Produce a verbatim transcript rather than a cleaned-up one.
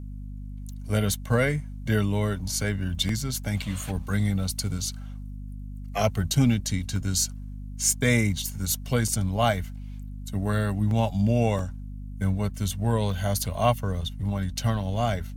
Let us pray. Dear Lord and Savior Jesus, thank you for bringing us to this opportunity, to this stage, to this place in life, to where we want more than what this world has to offer us. We want eternal life.